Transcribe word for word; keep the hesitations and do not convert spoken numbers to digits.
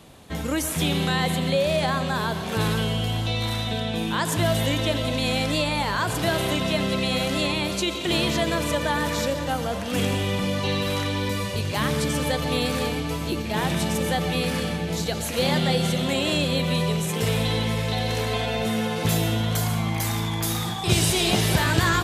Грустим о земле, она одна, а звезды тем не менее, а звезды тем не менее чуть ближе, но все так же холодны. И как часы затмения, и как часы затмения, ждем света и земные видим сны. И снится нам